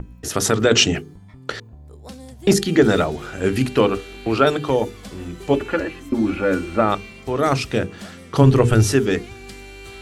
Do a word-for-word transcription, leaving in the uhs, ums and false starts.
Państwa serdecznie. Chiński generał Wiktor Murzenko podkreślił, że za porażkę kontrofensywy